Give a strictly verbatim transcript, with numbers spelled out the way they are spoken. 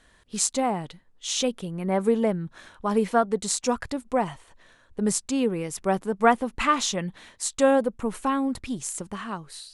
He stared, shaking in every limb, while he felt the destructive breath, the mysterious breath, the breath of passion, stir the profound peace of the house.